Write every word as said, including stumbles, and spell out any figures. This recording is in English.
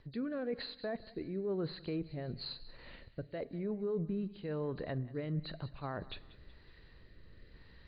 Do not expect that you will escape hence, but that you will be killed and rent apart.